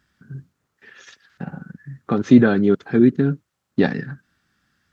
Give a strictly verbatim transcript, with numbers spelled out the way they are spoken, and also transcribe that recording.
À, consider nhiều thứ chứ. Dạ, dạ.